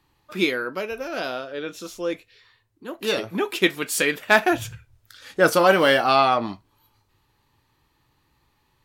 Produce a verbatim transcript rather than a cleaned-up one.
here, but and it's just like, no kid, yeah. no kid would say that. Yeah. So anyway, um,